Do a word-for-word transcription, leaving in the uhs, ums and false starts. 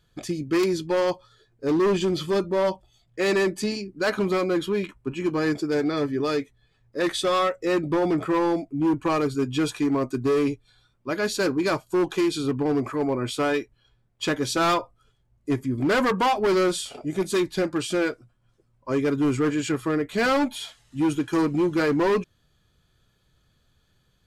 T Baseball, Illusions Football, N N T. That comes out next week, but you can buy into that now if you like. X R and Bowman Chrome, new products that just came out today. Like I said, we got full cases of Bowman Chrome on our site. Check us out. If you've never bought with us, you can save ten percent. All you got to do is register for an account. Use the code NewGuyMojo.